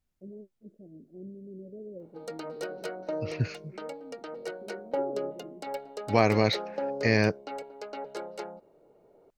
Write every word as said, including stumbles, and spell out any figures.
Aman tanrım, anneme neler öldürdüm. Var var. Ee,